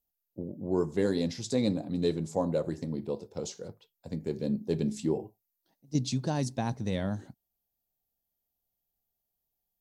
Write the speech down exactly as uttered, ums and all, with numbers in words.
were very interesting. And I mean, they've informed everything we built at Postscript. I think they've been, they've been fuel. Did you guys back there